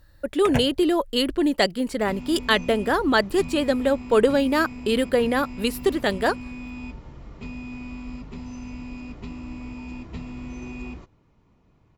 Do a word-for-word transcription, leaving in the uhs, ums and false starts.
బోట్లు నీటిలో ఈడ్పుని తగ్గించడానికి అడ్డంగా మధ్యచ్ఛేదంలో పొడవైన, ఇరుకైన, విస్తృతంగా